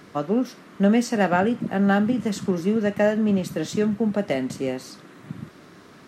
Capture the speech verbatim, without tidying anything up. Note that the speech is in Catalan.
mòduls només serà vàlid en l'àmbit exclusiu de cada administració amb competències.